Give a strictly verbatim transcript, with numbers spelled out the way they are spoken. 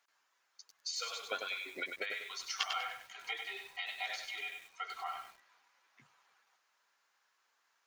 Subsequently, McVeigh was tried, convicted, and executed for the crime.